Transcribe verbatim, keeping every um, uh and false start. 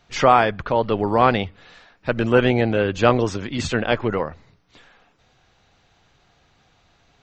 tribe called the Waorani had been living in the jungles of eastern Ecuador.